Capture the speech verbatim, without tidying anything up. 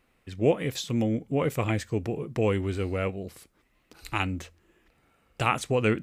is what if someone, what if a high school boy was a werewolf, and that's what they